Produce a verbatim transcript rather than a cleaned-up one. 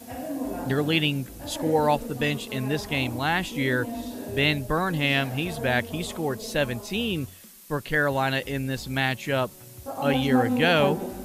their leading scorer off the bench in this game last year. Ben Burnham, he's back. He scored seventeen for Carolina in this matchup a year ago.